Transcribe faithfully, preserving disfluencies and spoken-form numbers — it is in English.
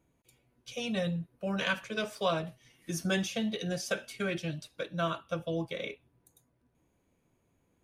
Canaan, born after the flood, is mentioned in the Septuagint but not the Vulgate.